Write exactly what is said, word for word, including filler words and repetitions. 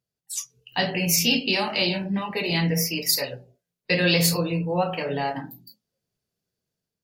Al principio ellos no querían decírselo, pero les obligó a que hablaran.